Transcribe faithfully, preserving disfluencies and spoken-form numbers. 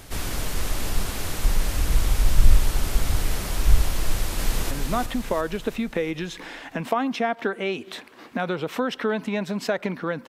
Not too far, just a few pages, and find chapter eight. Now there's a First Corinthians and Second Corinthians.